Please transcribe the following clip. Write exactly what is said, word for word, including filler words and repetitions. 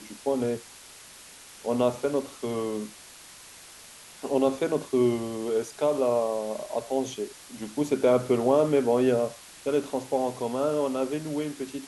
Du coup, on est, on a fait notre, euh, on a fait notre euh, escale à, à Tanger. Du coup, c'était un peu loin, mais bon, il y a, il y a les transports en commun. On avait loué une petite